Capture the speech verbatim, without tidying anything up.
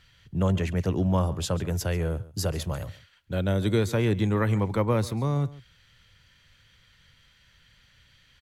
Non-Judgmental Ummah bersama dengan saya, Zahir Ismail. Dan uh, juga saya, Din Nur Rahim. Apa khabar semua?